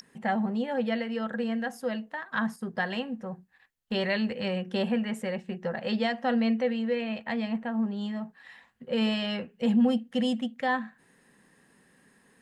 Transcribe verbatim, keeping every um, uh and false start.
Estados Unidos, ella le dio rienda suelta a su talento, que era el, eh, que es el de ser escritora. Ella actualmente vive allá en Estados Unidos, eh, es muy crítica